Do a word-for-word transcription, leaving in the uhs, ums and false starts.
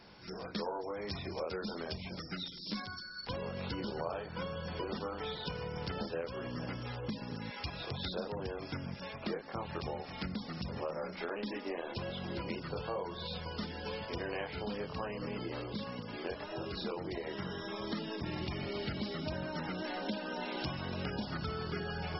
a doorway to other dimensions, to a key to life, universe, and everything. So settle in, get comfortable, and let our journey begin as we meet the hosts, internationally acclaimed mediums, Mick and Sylvie Avery.